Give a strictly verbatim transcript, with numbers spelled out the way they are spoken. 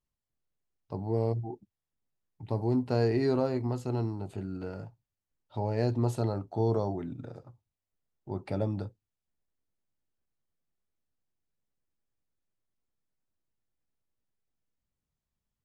طب و... طب وانت ايه رأيك مثلا في الهوايات، مثلا الكورة وال... والكلام ده؟